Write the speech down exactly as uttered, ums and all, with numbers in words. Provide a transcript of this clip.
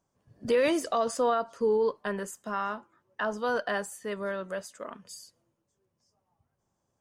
There is also a pool and a spa, as well as several restaurants.